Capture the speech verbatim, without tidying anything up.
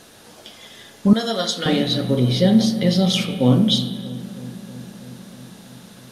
Una de les noies aborígens és als fogons?